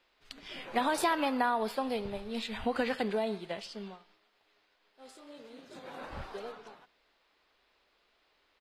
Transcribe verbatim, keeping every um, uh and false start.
然后下面呢，我送给你们一首，我可是很专一的，是吗？要送给你们一首别的舞蹈。